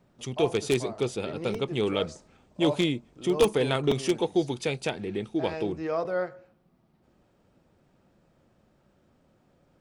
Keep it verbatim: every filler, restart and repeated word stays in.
Chúng tôi phải xây dựng cơ sở hạ tầng gấp nhiều lần. Nhiều khi, chúng tôi phải làm đường xuyên qua khu vực trang trại để đến khu bảo tồn.